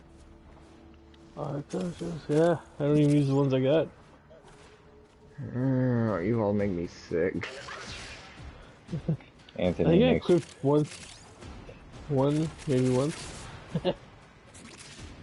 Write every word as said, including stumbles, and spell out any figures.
Oh, yeah, I don't even use the ones I got. Mm, you all make me sick. Anthony, I think I equipped once. One, maybe once.